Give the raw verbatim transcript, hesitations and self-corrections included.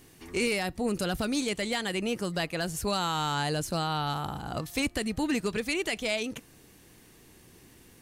E appunto la famiglia italiana dei Nickelback è la sua, è la sua fetta di pubblico preferita, che è in